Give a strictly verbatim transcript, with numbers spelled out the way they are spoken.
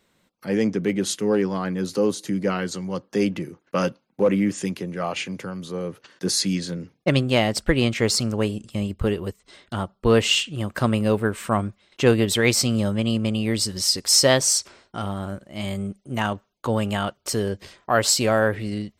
I think the biggest storyline is those two guys and what they do. But what are you thinking, Josh, in terms of the season? I mean, yeah, it's pretty interesting the way you know you put it with uh, Busch, you know, coming over from Joe Gibbs Racing, you know, many, many years of success, uh, and now going out to R C R, who